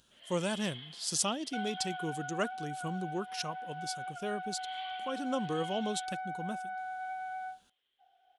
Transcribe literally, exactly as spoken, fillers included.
For that end, society may take over directly from the workshop of the psychotherapist quite a number of almost technical methods.